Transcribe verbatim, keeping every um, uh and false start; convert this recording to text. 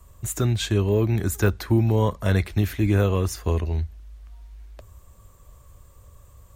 Für die meisten Chirurgen ist der Tumor eine knifflige Herausforderung.